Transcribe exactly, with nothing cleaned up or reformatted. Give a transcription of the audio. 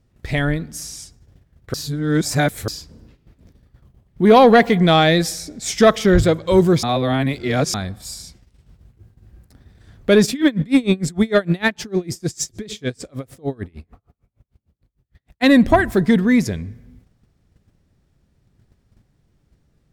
parents, professors, have. We all recognize structures of oversight in our lives. But as human beings, we are naturally suspicious of authority. And in part for good reason.